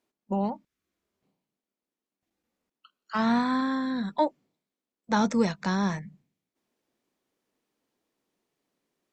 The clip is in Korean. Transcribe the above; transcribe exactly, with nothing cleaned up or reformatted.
뭐? 아, 어, 나도 약간